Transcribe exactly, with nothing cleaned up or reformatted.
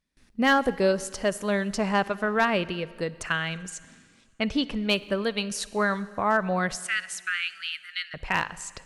Now the ghost has learned to have a variety of good times, and he can make the living squirm far more satisfyingly than in the past.